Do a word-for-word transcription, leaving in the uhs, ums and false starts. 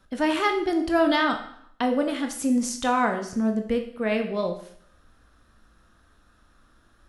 If I hadn't been thrown out, I wouldn't have seen the stars nor the big gray wolf.